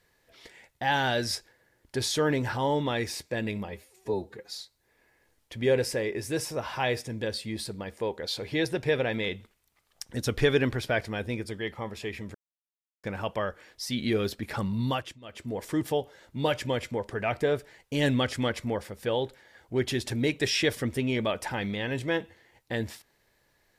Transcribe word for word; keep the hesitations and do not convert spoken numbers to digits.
as discerning how am I spending my focus, to be able to say, is this the highest and best use of my focus? So here's the pivot I made. It's a pivot in perspective. I think it's a great conversation for going to help our C E Os become much, much more fruitful, much, much more productive, and much, much more fulfilled, which is to make the shift from thinking about time management and